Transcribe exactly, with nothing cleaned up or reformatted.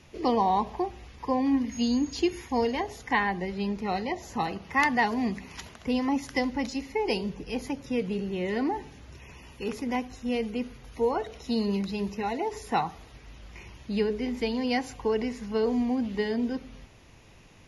bloco com vinte folhas cada, gente, olha só. E cada um tem uma estampa diferente. Esse aqui é de lhama, esse daqui é de porquinho, gente, olha só. E o desenho e as cores vão mudando